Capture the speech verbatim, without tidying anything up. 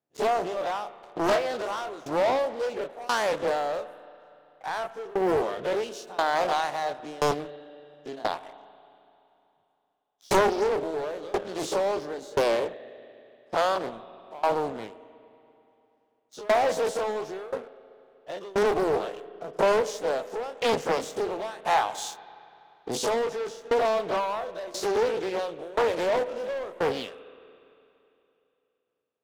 tells you about land that I was wrongly deprived of after the war, that each time I have been denied. So the little boy looked at the soldier and said, "Come and follow me." So as the soldier and the little boy approached the front entrance to the White House, the soldiers stood on guard, they saluted the young boy, and they opened the door for him.